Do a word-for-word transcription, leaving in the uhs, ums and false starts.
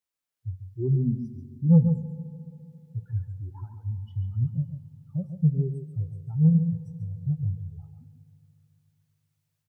Du kannst die H M Schemanta kostenlos aus deinem App Store herunterladen.